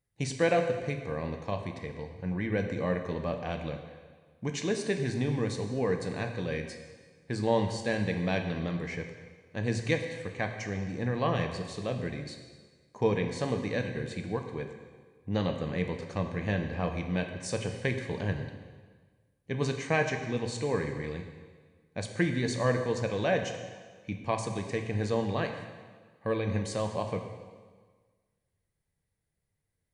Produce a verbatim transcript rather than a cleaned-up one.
He spread out the paper on the coffee table and reread the article about Adler, which listed his numerous awards and accolades, his long-standing Magnum membership, and his gift for capturing the inner lives of celebrities, quoting some of the editors he'd worked with, none of them able to comprehend how he'd met with such a fateful end. It was a tragic little story, really. As previous articles had alleged, he'd possibly taken his own life, hurling himself off a